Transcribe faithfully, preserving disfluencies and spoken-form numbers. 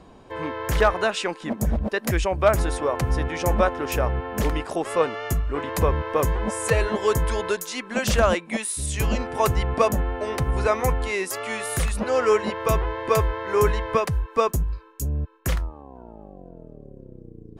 Hum, Kardashian Kim, peut-être que j'emballe ce soir. C'est du Jean-Bat le chat, au microphone, lollipop pop. C'est le retour de Jib le chat et Gus sur une prod hip-hop. On vous a manqué, excuse, sus nos lollipop pop, lollipop pop.